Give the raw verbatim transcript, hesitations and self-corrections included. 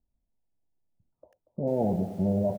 そうですね。やっ